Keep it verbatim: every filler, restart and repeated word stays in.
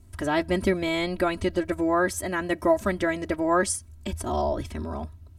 because I've been through men going through the divorce and I'm the girlfriend during the divorce. It's all ephemeral.